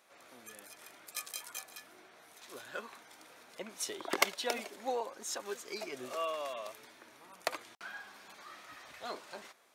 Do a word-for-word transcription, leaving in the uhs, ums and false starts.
Well, empty? You're joking? What? Someone's eaten it. Oh. Oh.